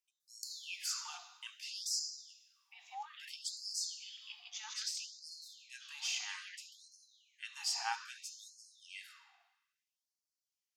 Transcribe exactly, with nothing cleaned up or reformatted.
And this happened.